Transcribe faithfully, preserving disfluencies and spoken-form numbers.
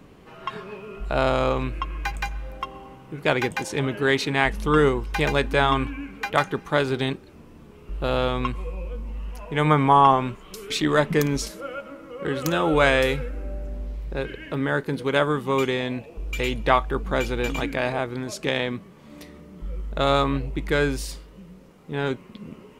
Um, we've got to get this Immigration Act through. Can't let down Doctor President. Um, you know, my mom, she reckons there's no way that Americans would ever vote in a Doctor President like I have in this game. Um, because, you know,